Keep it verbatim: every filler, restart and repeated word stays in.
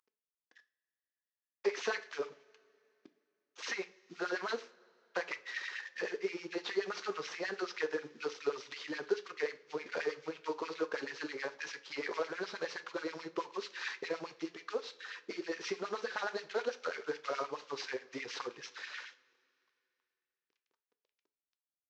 Exacto. Sí, lo demás, ¿para qué? Eh, y de hecho ya nos conocían los que de- los, los vigilantes porque hay muy, hay muy pocos locales elegantes aquí, o al menos en esa época había muy pocos, eran muy típicos, y de- si no nos dejaban entrar les, pa- les pagábamos, no sé, diez soles.